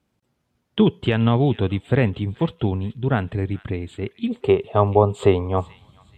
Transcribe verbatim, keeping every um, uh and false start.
Tutti hanno avuto differenti infortuni durante le riprese, il che è un buon segno.